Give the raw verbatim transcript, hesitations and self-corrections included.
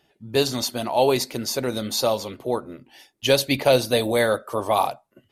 Businessmen always consider themselves important just because they wear a cravat.